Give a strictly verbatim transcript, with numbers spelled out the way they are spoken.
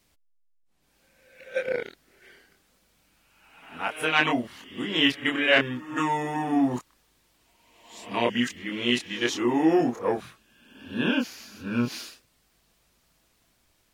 Matselanu, Luis Dublem, no. Snobby, Luis, did a so.